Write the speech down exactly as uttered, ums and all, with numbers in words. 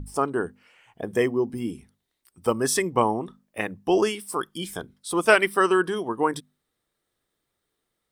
Thunder, and they will be The Missing Bone and Bully for Ethan. So without any further ado, we're going to